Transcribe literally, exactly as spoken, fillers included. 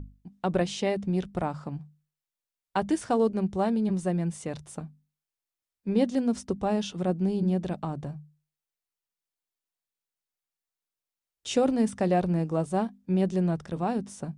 обращает мир прахом. А ты с холодным пламенем взамен сердца медленно вступаешь в родные недра ада. Черные скалярные глаза медленно открываются,